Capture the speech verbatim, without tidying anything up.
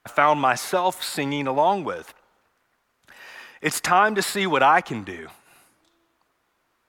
I found myself singing along with. It's time to see what I can do.